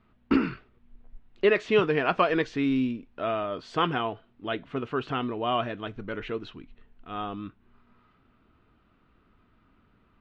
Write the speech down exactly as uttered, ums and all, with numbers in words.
N X T on the other hand, I thought N X T uh, somehow, like for the first time in a while, had like the better show this week. Um,